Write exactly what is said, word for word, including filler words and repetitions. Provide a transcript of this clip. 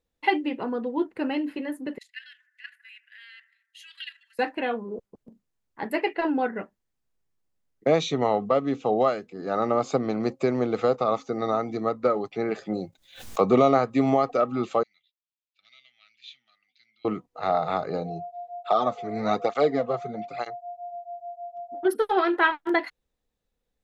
الواحد بيبقى مضغوط كمان، في ناس بتشتغل شغل ومذاكرة و... هتذاكر كام مرة؟ ماشي، ما هو بقى بيفوقك. يعني انا مثلا من الميد ترم اللي فات عرفت ان انا عندي ماده او اتنين رخمين، فدول انا هديهم وقت قبل الفاينل. ما عنديش المعلومتين دول ه... ه... يعني هعرف منين؟ هتفاجأ بقى في الامتحان. بص، هو انت عندك